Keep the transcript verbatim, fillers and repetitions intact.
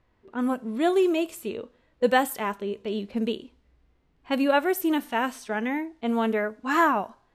on what really makes you the best athlete that you can be. Have you ever seen a fast runner and wonder, wow,